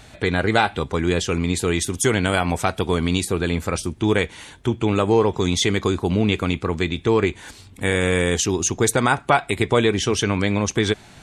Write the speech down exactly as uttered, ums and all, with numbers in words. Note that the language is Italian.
appena arrivato, poi lui adesso è il ministro dell'istruzione. Noi avevamo fatto come ministro delle infrastrutture tutto un lavoro con, insieme con i comuni e con i provveditori eh, su, su questa mappa, e che poi le risorse non vengono spese.